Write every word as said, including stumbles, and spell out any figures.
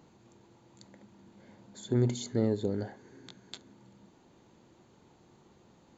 сумеречная зона